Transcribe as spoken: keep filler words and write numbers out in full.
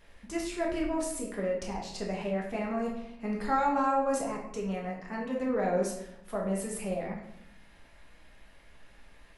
disreputable secret attached to the Hare family, and Carlyle was acting in it under the rose for Missus Hare.